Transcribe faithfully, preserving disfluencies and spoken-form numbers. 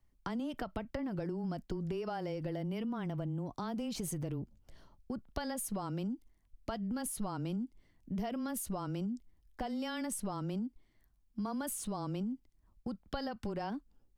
ಅನೇಕ ಪಟ್ಟಣಗಳು ಮತ್ತು ದೇವಾಲಯಗಳ ನಿರ್ಮಾಣವನ್ನು ಆದೇಶಿಸಿದರು. ಉತ್ಪಲಸ್ವಾಮಿನ್, ಪದ್ಮಸ್ವಾಮಿನ್, ಧರ್ಮಸ್ವಾಮಿನ್, ಕಲ್ಯಾಣಸ್ವಾಮಿನ್, ಮಮಸ್ವಾಮಿನ್, ಉತ್ಪಲಪುರ,